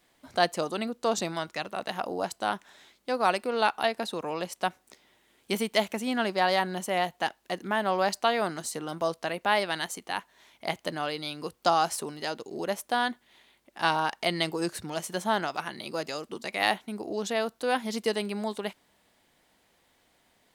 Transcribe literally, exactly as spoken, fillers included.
Tai että se joutui niinku tosi monta kertaa tehdä uudestaan, joka oli kyllä aika surullista. Ja sitten ehkä siinä oli vielä jännä se, että, että mä en ollut edes tajunnut silloin polttaripäivänä sitä, että ne oli niinku taas suunniteltu uudestaan, ää, ennen kuin yksi mulle sitä sanoi vähän, niinku, että joutuu tekemään niinku uusia juttuja. Ja sitten jotenkin mulla tuli